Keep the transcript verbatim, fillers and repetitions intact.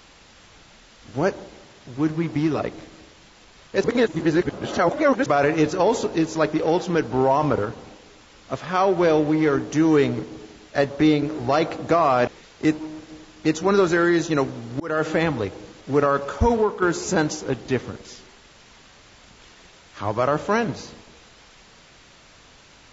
what would we be like? It's about it. It's also it's like the ultimate barometer of how well we are doing at being like God. It it's one of those areas, you know, would our family, would our coworkers sense a difference? How about our friends?